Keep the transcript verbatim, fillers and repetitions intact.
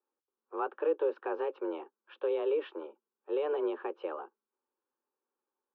В открытую сказать мне, что я лишний, Лена не хотела.